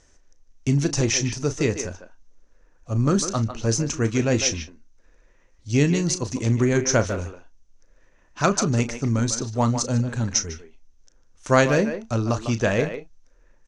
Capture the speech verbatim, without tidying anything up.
Invitation to the theatre. A most unpleasant regulation. Yearnings of the embryo traveller. How to make the most of one's own country. Friday, a lucky day.